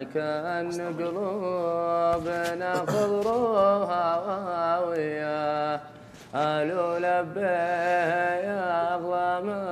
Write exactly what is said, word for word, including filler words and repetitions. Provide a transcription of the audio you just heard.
كأن قلوبنا خضروها وياه قالوا لبيه يا ظلام